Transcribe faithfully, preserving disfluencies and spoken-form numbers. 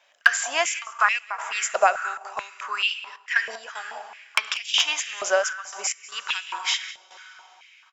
A series of biographies about Goh Koh Pui, Tan Yee Hong, and Catchish Moses was recently published.